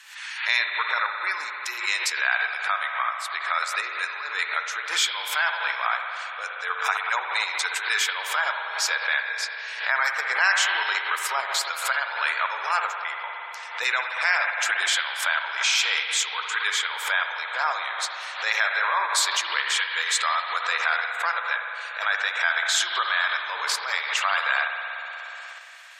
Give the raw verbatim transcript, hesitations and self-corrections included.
And we're going to really dig into that in the coming months, because they've been living a traditional family life, but they're by no means a traditional family, said Vandis. And I think it actually reflects the family of a lot of people. They don't have traditional family shapes or traditional family values. They have their own situation based on what they have in front of them. And I think having Superman and Lois Lane try that